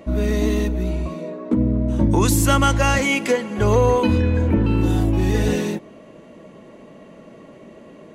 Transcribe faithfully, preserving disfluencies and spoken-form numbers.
baby. Usama kahike no.